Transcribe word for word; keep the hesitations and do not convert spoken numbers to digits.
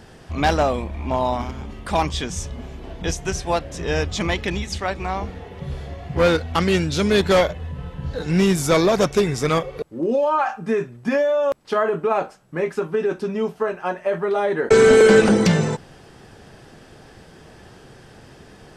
Mellow, more conscious. Is this what uh, Jamaica needs right now? Well, I mean, Jamaica needs a lot of things, you know. What the deal? Charlie Blacks makes a video to new friend on Everlighter.